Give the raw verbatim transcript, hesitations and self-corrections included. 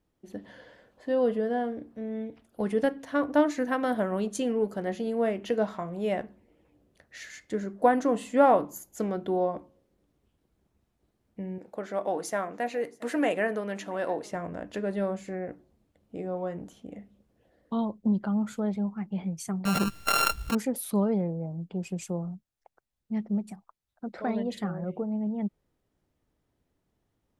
所以我觉得，嗯，我觉得他当时他们很容易进入，可能是因为这个行业是就是观众需要这么多，嗯，或者说偶像，但是不是每个人都能成为偶像的，这个就是一个问题。哦，你刚刚说的这个话题很像，就是不是所有的人都是说，应该怎么讲？他突然一闪而过那个念头，